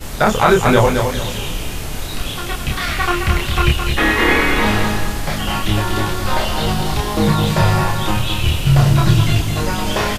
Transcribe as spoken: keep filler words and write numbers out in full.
Das alles an der Hunde.